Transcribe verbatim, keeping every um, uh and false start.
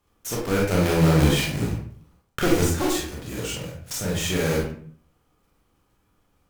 Co poeta miał na myśli? Pewnie skąd się to bierze? W sensie...